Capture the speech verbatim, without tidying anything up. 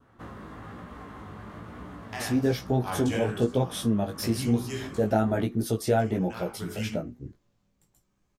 Als Widerspruch zum orthodoxen Marxismus der damaligen Sozialdemokratie verstanden.